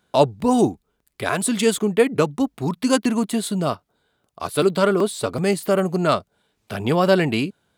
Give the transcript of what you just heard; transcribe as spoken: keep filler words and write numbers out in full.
అబ్బో! కాన్సిల్ చేసుకుంటే డబ్బు పూర్తిగా తిరిగొచ్చేస్తుందా? అసలు ధరలో సగమే ఇస్తారనుకున్నా. ధన్యవాదాలండీ.